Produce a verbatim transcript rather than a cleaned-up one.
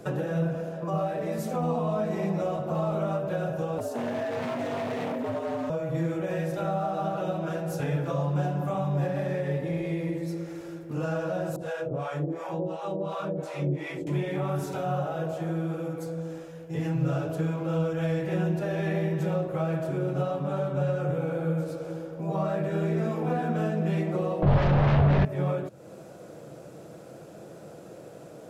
death by destroying the power of death. Oh, Savior, you raised Adam and saved all men from Hades. Blessed are you, O Lord, teach me your statutes. In the tomb the radiant angel cried to the murderers, why do you women mingle with your